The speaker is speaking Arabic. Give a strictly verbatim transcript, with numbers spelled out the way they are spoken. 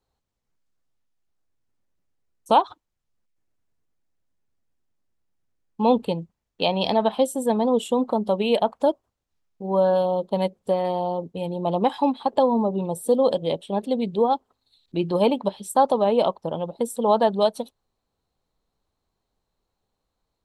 صح. ممكن. يعني انا بحس زمان وشهم كان طبيعي اكتر، وكانت آه، يعني ملامحهم حتى وهما بيمثلوا الرياكشنات اللي بيدوها بيدوها لك بحسها طبيعية اكتر. انا بحس الوضع دلوقتي